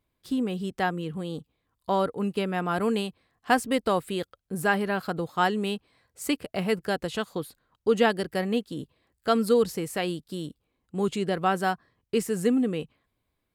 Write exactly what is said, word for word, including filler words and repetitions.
ہی میں ہی تعمیر ہوئیں اور ان کے معماروں نے حسب توفیق ظاہرہ خدوخال میں سکھ عہد کا تشخص اجاگر کرنے کی کمزور سے سعی کی موچی دروازہ اس ضمن میں